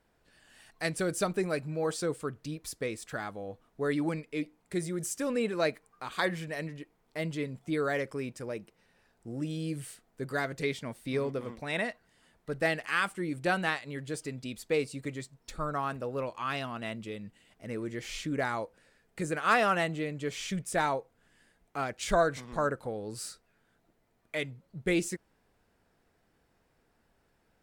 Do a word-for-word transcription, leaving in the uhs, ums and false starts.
And so it's something like more so for deep space travel where you wouldn't, because you would still need like a hydrogen en- engine theoretically to like leave the gravitational field mm-hmm. of a planet. But then after you've done that and you're just in deep space, you could just turn on the little ion engine and it would just shoot out, because an ion engine just shoots out uh, charged mm-hmm. particles and basically